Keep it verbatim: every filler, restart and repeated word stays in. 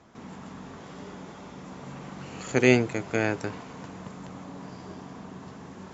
хрень какая то